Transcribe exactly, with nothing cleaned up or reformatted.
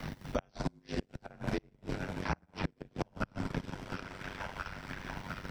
و